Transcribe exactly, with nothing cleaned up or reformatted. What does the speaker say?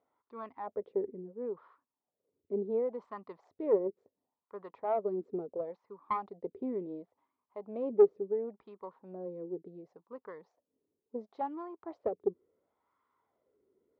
through an aperture in the roof, and here the scent of spirits, for the traveling smugglers who haunted the Pyrenees had made this rude people familiar with the use of liquors, was generally perceptible.